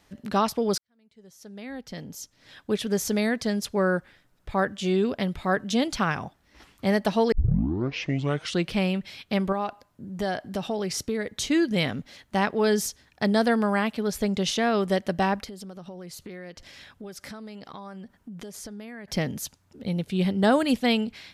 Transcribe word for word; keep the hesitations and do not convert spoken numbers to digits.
gospel was coming to the Samaritans, which the Samaritans were part Jew and part Gentile, and that the Holy Spirit actually came and brought the, the Holy Spirit to them. That was another miraculous thing to show that the baptism of the Holy Spirit was coming on the Samaritans. And if you know anything